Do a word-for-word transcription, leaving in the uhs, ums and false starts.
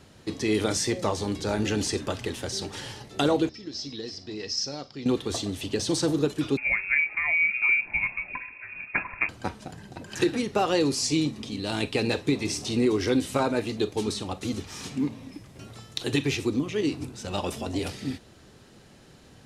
été évincé par Sondheim, je ne sais pas de quelle façon. Alors depuis, le sigle S B S A a pris une autre signification, ça voudrait plutôt... Et puis il paraît aussi qu'il a un canapé destiné aux jeunes femmes avides de promotion rapide. Dépêchez-vous de manger, ça va refroidir.